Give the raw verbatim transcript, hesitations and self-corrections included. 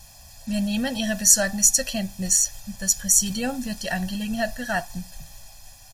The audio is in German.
Wir nehmen Ihre Besorgnis zur Kenntnis, und das Präsidium wird die Angelegenheit beraten.